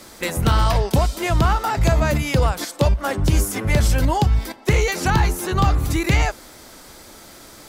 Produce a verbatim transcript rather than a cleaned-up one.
Ты знал, вот мне мама говорила, чтоб найти себе жену, ты езжай, сынок, в деревню.